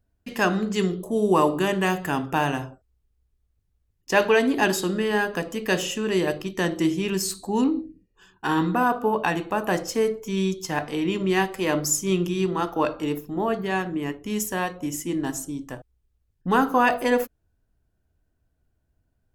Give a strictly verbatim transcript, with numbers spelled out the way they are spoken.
katika mji mkuu wa Uganda, Kampala. Kyagulanyi alisomea katika shule ya Kitante Hill School ambapo alipata cheti cha elimu yake ya msingi mwaka wa elfu moja mia tisa tisini na sita. Mwaka wa elfu